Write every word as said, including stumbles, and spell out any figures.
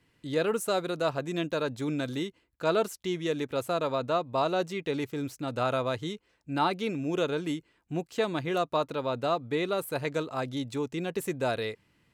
ಎರಡು ಸಾವಿರದ ಹದಿನೆಂಟರ ಜೂನ್ನಲ್ಲಿ, ಕಲರ್ಸ್ ಟಿವಿಯಲ್ಲಿ ಪ್ರಸಾರವಾದ ಬಾಲಾಜಿ ಟೆಲಿಫಿಲ್ಮ್ಸ್ನ ಧಾರಾವಾಹಿ, ನಾಗಿನ್ ಮೂರರಲ್ಲಿ ಮುಖ್ಯ ಮಹಿಳಾ ಪಾತ್ರವಾದ ಬೇಲಾ ಸೆಹಗಲ್ ಆಗಿ ಜ್ಯೋತಿ ನಟಿಸಿದ್ದಾರೆ.